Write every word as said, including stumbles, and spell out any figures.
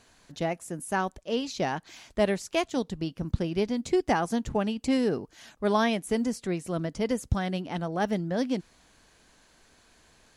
projects in South Asia that are scheduled to be completed in two thousand twenty-two. Reliance Industries Limited is planning an eleven million dollars